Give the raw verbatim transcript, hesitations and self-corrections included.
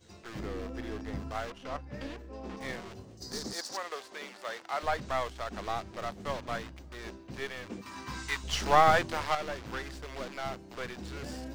through the video game BioShock. And it, it's one of those things, like, I like BioShock a lot, but I felt like it didn't, it tried to highlight race and whatnot, but it just,